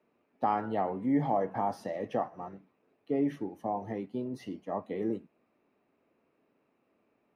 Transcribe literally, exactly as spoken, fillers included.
但由於害怕寫作文，幾乎放棄堅持咗幾年